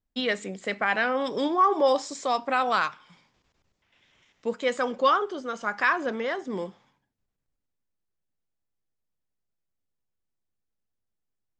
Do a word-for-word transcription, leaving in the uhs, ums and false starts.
E assim, separar um, um almoço só pra lá. Porque são quantos na sua casa mesmo?